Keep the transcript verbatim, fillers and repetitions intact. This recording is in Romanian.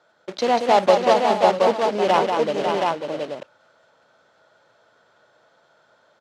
Tăcerea s-a bătut asupra miracolelor.